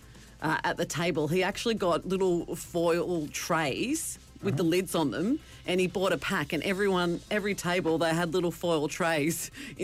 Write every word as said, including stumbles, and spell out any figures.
uh, at the table. He actually got little foil trays with uh-huh. the lids on them, and he bought a pack, and everyone, every table, they had little foil trays